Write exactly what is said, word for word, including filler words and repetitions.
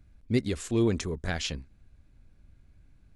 Mitya flew into a passion.